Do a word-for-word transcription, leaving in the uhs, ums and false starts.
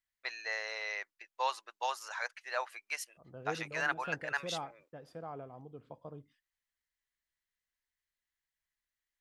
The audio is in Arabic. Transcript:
بال- بتبوظ بتبوظ حاجات كتير قوي في الجسم. ده غير عشان ان كده هو انا بقول مثلا لك انا مش تأثير ع- تأثير على العمود الفقري.